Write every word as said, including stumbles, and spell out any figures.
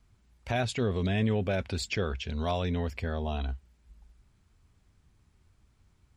Pastor of Emmanuel Baptist Church in Raleigh, North Carolina.